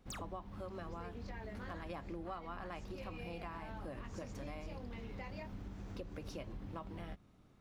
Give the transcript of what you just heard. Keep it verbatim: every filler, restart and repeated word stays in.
เขาบอกเพิ่มมาว่าอะไรอยากรู้ว่าว่าอะไรที่ทำให้ได้เผื่อเผื่อจะได้เก็บไปเขียนรอบหน้า